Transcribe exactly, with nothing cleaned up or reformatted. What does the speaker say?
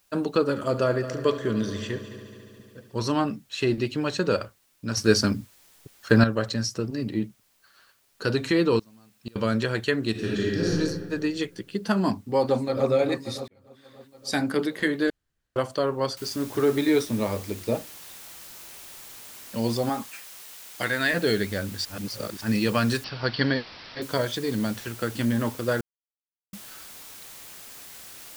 Madem bu kadar adaletli bakıyorsunuz işe, o zaman şeydeki maça da nasıl desem Fenerbahçe'nin stadı neydi? Kadıköy'e de o zaman yabancı hakem getireceğiz. Biz de diyecektik ki tamam bu adamlar adalet istiyor. Sen Kadıköy'de taraftar baskısını kurabiliyorsun rahatlıkla. O zaman arenaya da öyle gelmesi lazım. Hani yabancı t- hakeme karşı değilim. Ben Türk hakemlerine o kadar